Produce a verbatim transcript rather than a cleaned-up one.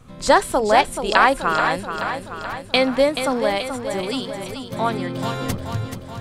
Just select, Just select the icon, the icon and then select, select delete, delete on your keyboard.